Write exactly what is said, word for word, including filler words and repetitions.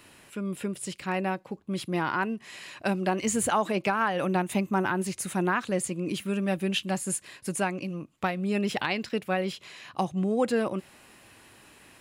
fünfundfünfzig, keiner guckt mich mehr an, ähm, dann ist es auch egal und dann fängt man an, sich zu vernachlässigen. Ich würde mir wünschen, dass es sozusagen in, bei mir nicht eintritt, weil ich auch Mode und